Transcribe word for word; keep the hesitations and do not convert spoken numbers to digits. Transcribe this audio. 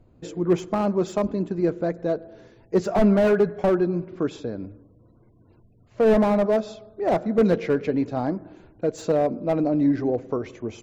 would respond with something to the effect that it's unmerited pardon for sin. Fair amount of us, yeah, if you've been to church any time, that's uh, not an unusual first response.